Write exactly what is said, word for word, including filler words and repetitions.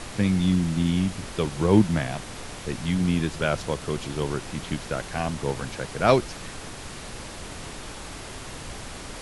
everything you need, the roadmap that you need as basketball coaches over at teach hoops dot com. Go over and check it out.